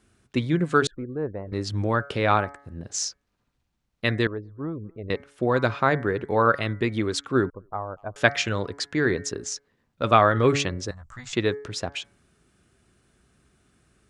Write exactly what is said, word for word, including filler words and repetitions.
The universe we live in is more chaotic than this, and there is room in it for the hybrid or ambiguous group of our affectional experiences, of our emotions and appreciative perception.